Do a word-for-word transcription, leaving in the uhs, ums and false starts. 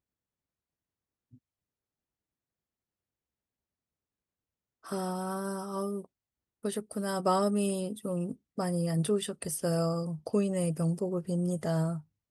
아, 아우, 그러셨구나. 마음이 좀 많이 안 좋으셨겠어요. 고인의 명복을 빕니다.